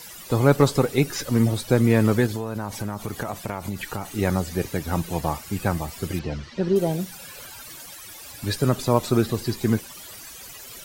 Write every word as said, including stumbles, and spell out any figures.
Tohle je Prostor X a mým hostem je nově zvolená senátorka a právnička Jana Zwiertek-Hamplová. Vítám vás, dobrý den. Dobrý den. Vy jste napsala v souvislosti s těmi